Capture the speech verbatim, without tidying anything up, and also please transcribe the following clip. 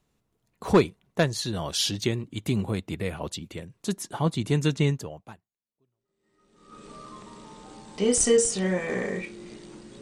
会，但是哦，时间一定会 delay 好几天。这好几天之间怎么办？ This is the